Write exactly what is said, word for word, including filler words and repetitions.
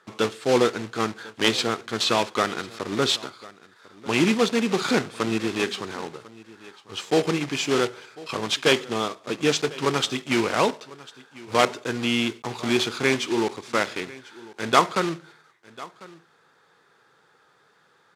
te volle in kan, mense kan self kan in verlustig. Maar hierdie was net die begin van hierdie reeks van helde. Ons volgende episode gaan ons kyk na 'n eerste twintigste eeu held, wat in die Angolese grensoorlog geveg het. En dan kan